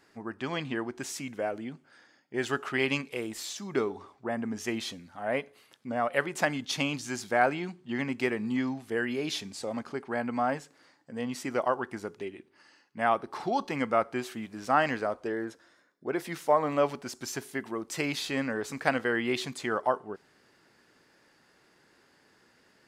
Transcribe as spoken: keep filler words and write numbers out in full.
What we're doing here with the seed value is we're creating a pseudo randomization, all right? Now, every time you change this value, you're going to get a new variation. So I'm going to click randomize, and then you see the artwork is updated. Now, the cool thing about this for you designers out there is, what if you fall in love with a specific rotation or some kind of variation to your artwork?